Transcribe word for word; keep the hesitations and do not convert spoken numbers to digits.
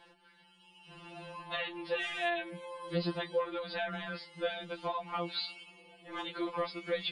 And um, visiting one of those areas, the, the farmhouse, and when you go across the bridge,